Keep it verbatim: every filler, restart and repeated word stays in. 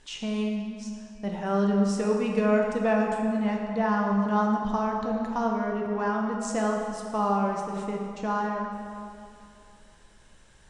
Chains that held him so begirt about from the neck down that on the part uncovered it wound itself as far as the fifth gyre.